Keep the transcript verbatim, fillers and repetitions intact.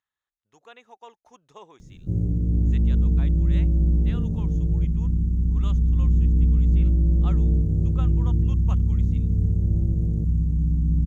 দোকানীসকল ক্ষুব্ধ হৈছিল যেতিয়া ডকাইতবোৰে তেওঁলোকৰ চুবুৰীটোত হুলস্থুলৰ সৃষ্টি কৰিছিল আৰু দোকানবোৰত লুটপাত কৰিছিল।